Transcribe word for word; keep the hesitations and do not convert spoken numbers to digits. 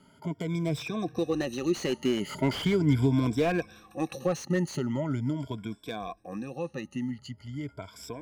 contamination au coronavirus a été franchie au niveau mondial. En trois semaines seulement, le nombre de cas en Europe a été multiplié par cent.